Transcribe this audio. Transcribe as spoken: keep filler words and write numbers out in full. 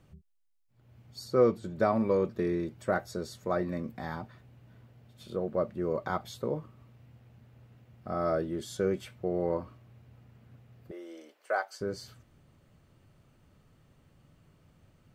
So to download the Traxxas Flightlink app, just open up your App Store. Uh, you search for the Traxxas